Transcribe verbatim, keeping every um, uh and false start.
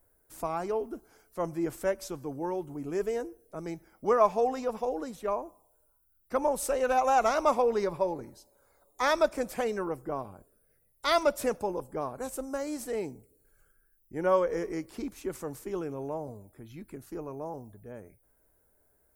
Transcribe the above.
defiled from the effects of the world we live in. I mean, we're a holy of holies, y'all. Come on, say it out loud. I'm a holy of holies. I'm a container of God. I'm a temple of God. That's amazing. You know, it, it keeps you from feeling alone, because you can feel alone today.